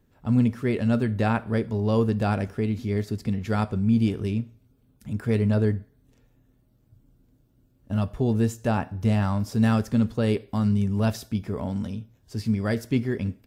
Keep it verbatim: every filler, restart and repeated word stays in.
I'm going to create another dot right below the dot I created here, so it's going to drop immediately, and create another, and I'll pull this dot down, so now it's going to play on the left speaker only. So it's going to be right speaker and